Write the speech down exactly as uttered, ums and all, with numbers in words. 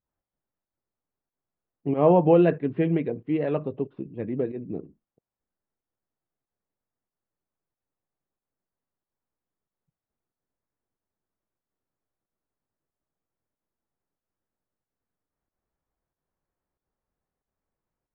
ما هو بقول لك الفيلم كان فيه علاقه توكسيك غريبه جدا.